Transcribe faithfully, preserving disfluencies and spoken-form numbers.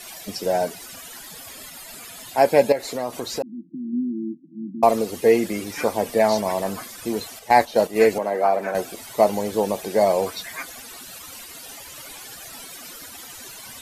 into that. I've had Dexter now for seventeen years. I got him as a baby. He still had down on him. He was hatched out the egg when I got him, and I got him when he was old enough to go.